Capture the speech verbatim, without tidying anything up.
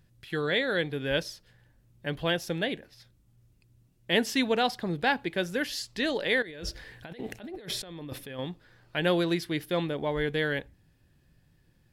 pure air into this and plant some natives and see what else comes back, because there's still areas. I think I think there's some on the film. I know at least we filmed it while we were there.